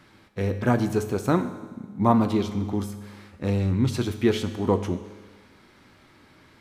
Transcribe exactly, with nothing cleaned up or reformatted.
radzić ze stresem. Mam nadzieję, że ten kurs, myślę, że w pierwszym półroczu